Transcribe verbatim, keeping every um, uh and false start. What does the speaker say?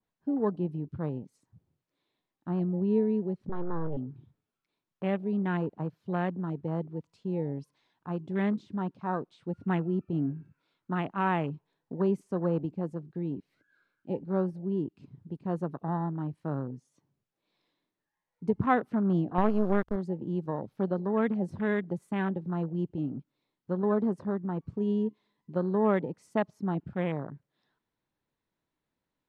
Who will give you praise? I am weary with my moaning. Every night I flood my bed with tears. I drench my couch with my weeping. My eye wastes away because of grief. It grows weak because of all my foes. Depart from me, all you workers of evil, for the Lord has heard the sound of my weeping. The Lord has heard my plea. The Lord accepts my prayer.